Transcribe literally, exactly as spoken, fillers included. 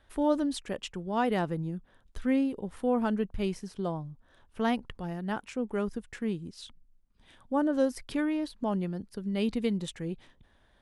Before them stretched a wide avenue, three or four hundred paces long, flanked by a natural growth of trees. One of those curious monuments of native industry